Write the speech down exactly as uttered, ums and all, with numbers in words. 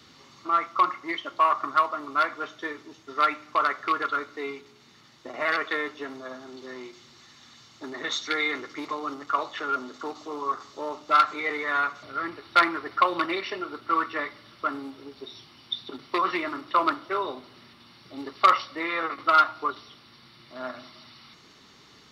My contribution, apart from helping them out, was to, was to write what I could about the, the heritage and the, and the and the history and the people and the culture and the folklore of that area. Around the time of the culmination of the project, when there was a symposium in Tomintoul, and the first day of that was uh,